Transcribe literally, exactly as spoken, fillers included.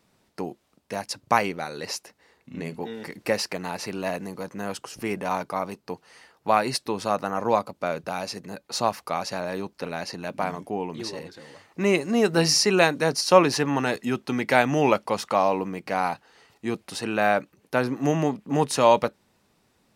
juttu, tiedätkö, päivällistä niinku mm. keskenään silleen, että, niinku, että ne joskus viiden aikaa vittu vaan istuu saatana ruokapöytään ja sitten ne safkaa siellä ja juttelee silleen päivän kuulumiseen. Niin, niin tai siis silleen, että se oli semmoinen juttu, mikä ei mulle koskaan ollut mikään juttu silleen, tai mun, mut se on opettanut